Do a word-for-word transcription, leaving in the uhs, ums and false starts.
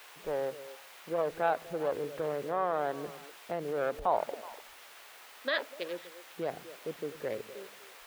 people woke up to what was going on and were appalled. That's good. Yeah, which is great.